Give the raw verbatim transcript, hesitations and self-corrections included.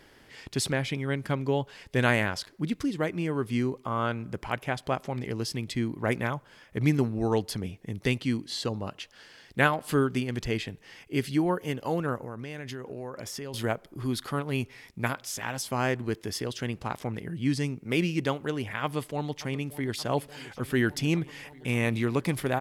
to smashing your income goal, then I ask, would you please write me a review on the podcast platform that you're listening to right now? It'd mean the world to me, and thank you so much. Now for the invitation. If you're an owner or a manager or a sales rep who's currently not satisfied with the sales training platform that you're using, maybe you don't really have a formal training for yourself or for your team, and you're looking for that